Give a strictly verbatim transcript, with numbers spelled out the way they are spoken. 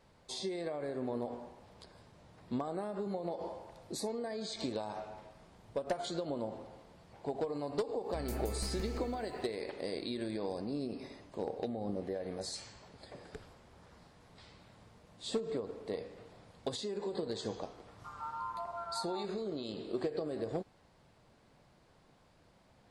教えられるもの、学ぶもの、そんな意識が私どもの心のどこかにこう刷り込まれているようにこう思うのであります。宗教って教えることでしょうか。そういうふうに受け止めて